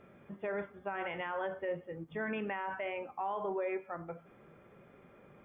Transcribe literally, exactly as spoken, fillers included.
service design analysis and journey mapping, all the way from